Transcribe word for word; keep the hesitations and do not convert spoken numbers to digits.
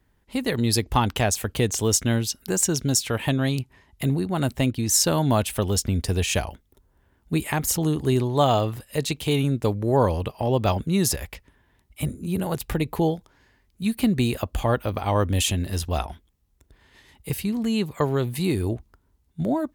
Hey there, Music Podcast for Kids listeners. This is Mister Henry, and we want to thank you so much for listening to the show. We absolutely love educating the world all about music. And you know what's pretty cool? You can be a part of our mission as well. If you leave a review, more